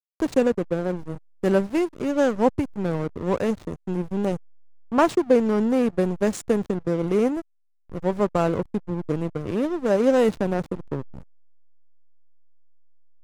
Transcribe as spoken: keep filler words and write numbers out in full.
קשה לדבר על זה. תל אביב עיר אירופית מאוד, רועשת, נבנית. משהו בינוני בין וסטן של ברלין, רוב הבעל אופי בורגני בעיר, והעיר הישנה של גודנה.